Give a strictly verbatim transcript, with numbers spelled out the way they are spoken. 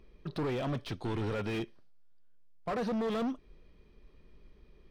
துறை அமைச்சு கூறுகிறது. படகு மூலம்